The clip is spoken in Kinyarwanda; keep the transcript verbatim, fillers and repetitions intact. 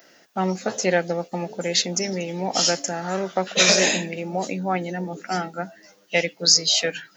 bamufatiraga bakamukoresha indi mirimo agataha ari uko akoze imirimo ihwanye n'amafaranga yari kuzishyura